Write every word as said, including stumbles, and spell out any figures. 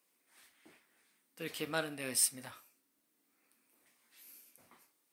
또 이렇게 마련되어 있습니다.